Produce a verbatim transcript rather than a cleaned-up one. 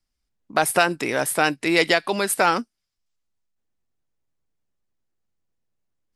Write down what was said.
Bastante, bastante. ¿Y allá cómo está?